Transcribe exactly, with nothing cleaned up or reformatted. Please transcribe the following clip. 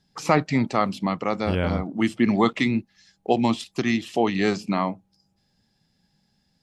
Exciting times, my brother. Yeah. Uh, we've been working almost three, four years now.